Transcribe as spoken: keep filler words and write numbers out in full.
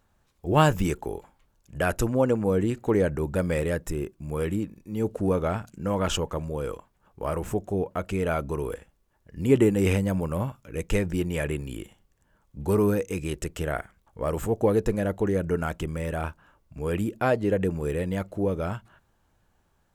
Wathiĩ kũ? Ndatũmwo nĩ mweri kũrĩ andũ ngamere atĩ mweri nĩ ũkuaga no gacoka muoyo. Warũbũkũ akĩra ngũrwe, niĩ ndĩ na ihenya mũno, reke thiĩ nĩarĩ niĩ. Ngũrwe ĩgĩtĩkĩra. Warũbũkũ agĩteng'era kũrĩ andũ na akĩmera, mweri anjĩra ndĩmwĩre nĩ akuaga